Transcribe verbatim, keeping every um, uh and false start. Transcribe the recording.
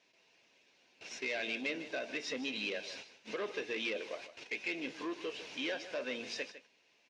Se alimenta de semillas, brotes de hierba, pequeños frutos y hasta de insectos.